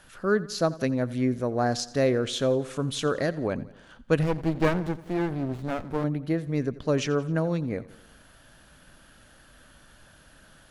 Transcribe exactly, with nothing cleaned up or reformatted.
I've heard something of you the last day or so from Sir Edwin, but had begun to fear he was not going to give me the pleasure of knowing you.